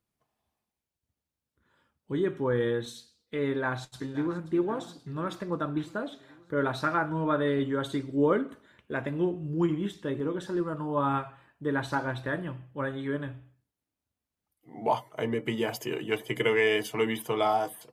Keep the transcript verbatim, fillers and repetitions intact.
Oye, pues eh, las películas antiguas no las tengo tan vistas, pero la saga nueva de Jurassic World la tengo muy vista y creo que sale una nueva de la saga este año o el año que viene. Buah, ahí me pillas, tío. Yo es que creo que solo he visto las,